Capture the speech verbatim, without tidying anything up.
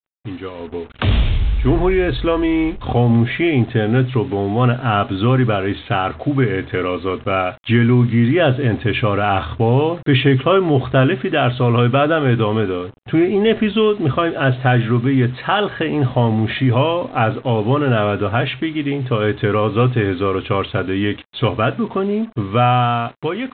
اینجا آورد. جمهوری اسلامی خاموشی اینترنت رو به عنوان ابزاری برای سرکوب اعتراضات و جلوگیری از انتشار اخبار به شکل‌های مختلفی در سالهای بعدم ادامه داد. توی این اپیزود می‌خوایم از تجربه تلخ این خاموشی‌ها از آبان نود و هشت بگیریم تا اعتراضات هزار و چهارصد و یک صحبت بکنیم و با یک